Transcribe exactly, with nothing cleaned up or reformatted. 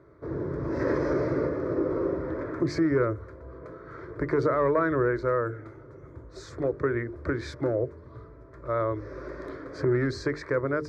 We see, uh, because our line arrays are small, pretty, pretty small, um, so we use six cabinets.